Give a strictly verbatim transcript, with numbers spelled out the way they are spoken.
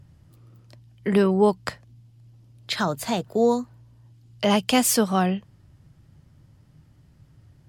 Le wok 炒菜锅 La casserole